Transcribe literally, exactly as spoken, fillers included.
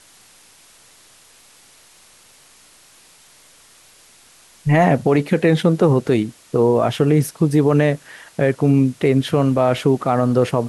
হ্যাঁ, পরীক্ষা টেনশন তো হতোই। তো আসলে স্কুল জীবনে এরকম টেনশন বা সুখ আনন্দ সব